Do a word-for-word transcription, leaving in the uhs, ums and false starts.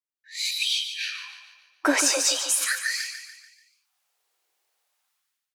ご主人様。